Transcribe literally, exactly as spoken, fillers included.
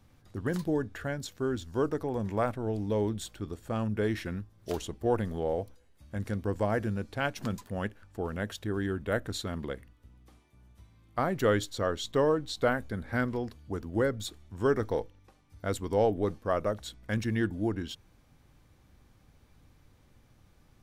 The rimboard transfers vertical and lateral loads to the foundation, or supporting wall, and can provide an attachment point for an exterior deck assembly. I-joists are stored, stacked, and handled with webs vertical. As with all wood products, engineered wood is